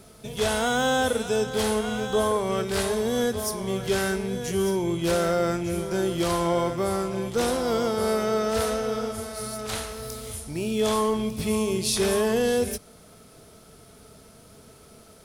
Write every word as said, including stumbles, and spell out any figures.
گرد دنبالت میگن جوینده یابنده است، میام پیشت